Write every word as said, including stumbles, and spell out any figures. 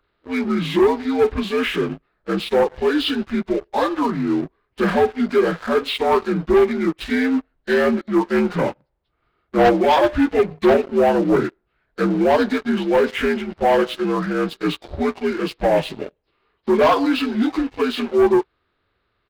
We reserve you a position and start placing people under you to help you get a head start in building your team and your income. Now, a lot of people don't want to wait and want to get these life-changing products in their hands as quickly as possible. For that reason, you can place an order